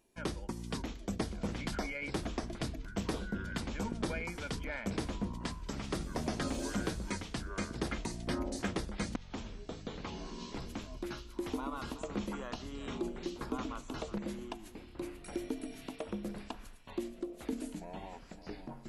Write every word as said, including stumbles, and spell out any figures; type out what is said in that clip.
He creates a new wave of jazz. Mama Susi Adi, Mama Susi.